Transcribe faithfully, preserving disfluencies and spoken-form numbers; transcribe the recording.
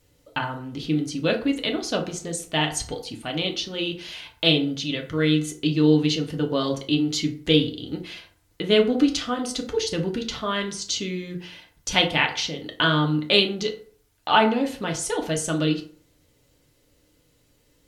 um, the humans you work with, and also a business that supports you financially and, you know, breathes your vision for the world into being, there will be times to push. There will be times to take action. Um, and I know for myself as somebody